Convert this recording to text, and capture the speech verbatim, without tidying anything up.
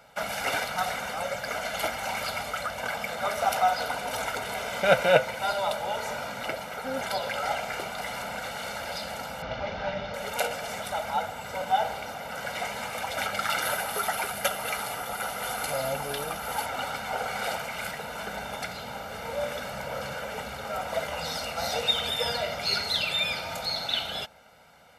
Pegar o sapato aqui. Tá numa bolsa. Vamos colocar. Vai entrar aí. Vai sapato. Sapato.